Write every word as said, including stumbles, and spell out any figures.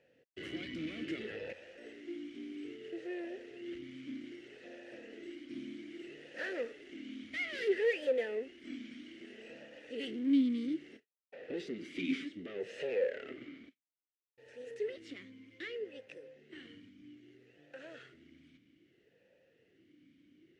Quite the welcome. Oh, that hurt, you know. Big meanie. Listen, thief, Balfour. Pleased to meet ya. I'm Riku. Oh.